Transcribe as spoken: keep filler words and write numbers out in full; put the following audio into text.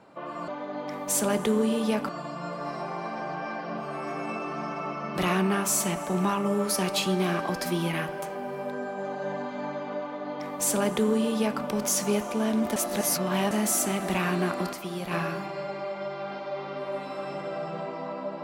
Sleduj, jak brána se pomalu začíná otvírat. Sleduj, jak pod světlem se brána otvírá.